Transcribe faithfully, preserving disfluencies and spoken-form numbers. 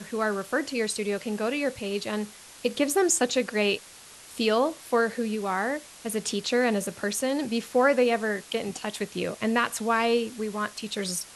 who are referred to your studio can go to your page, and it gives them such a great feel for who you are as a teacher and as a person before they ever get in touch with you. And that's why we want teachers